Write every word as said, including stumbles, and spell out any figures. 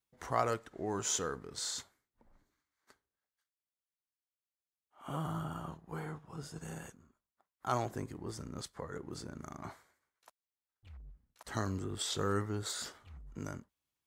product or service. Uh, where was it at? I don't think it was in this part. It was in uh, terms of service. And then